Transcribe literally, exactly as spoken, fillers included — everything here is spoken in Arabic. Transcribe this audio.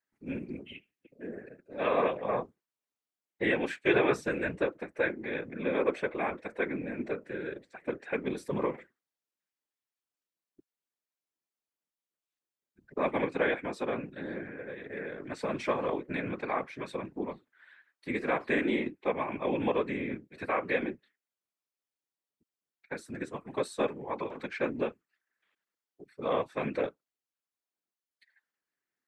إمم. آه، آه. هي مشكلة بس إن أنت بتحتاج الرياضة بشكل عام بتحتاج إن أنت ت بتحتاج تحب الاستمرار. بعد ما بتريّح مثلًا آآ، مثلًا شهر أو اتنين ما تلعبش مثلًا كورة، تيجي تلعب تاني طبعًا أول مرّة دي بتتعب جامد، تحس إن جسمك مكسّر وعضلاتك شادة، ف آه، فأنت